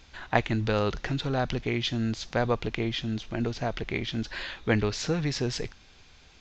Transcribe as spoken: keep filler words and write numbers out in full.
I can build console applications, web applications, Windows applications, Windows services,